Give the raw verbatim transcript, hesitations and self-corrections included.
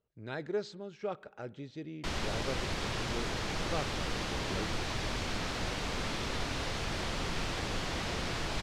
نائگرس منٛز چھُ اکھ الجیرِیٲیی ڈرائیور